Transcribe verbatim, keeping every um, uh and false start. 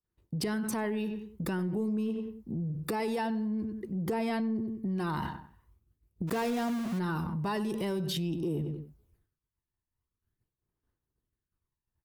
Jantari, Gangumi, Gayan, Guyana, Guyana, Bali L G A.